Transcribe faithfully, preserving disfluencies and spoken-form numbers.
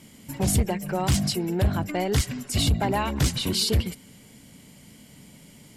On s'est d'accord, tu me rappelles. Si je suis pas là, je suis chez Christine.